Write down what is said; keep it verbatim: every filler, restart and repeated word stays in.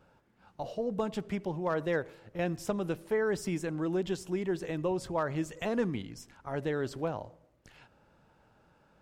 A whole bunch of people who are there, and some of the Pharisees and religious leaders and those who are his enemies are there as well.